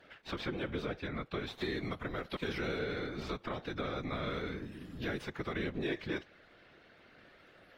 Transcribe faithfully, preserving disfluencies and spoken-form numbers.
совсем не обязательно. То есть, и, например, те же затраты, да, на яйца, которые вне клетки,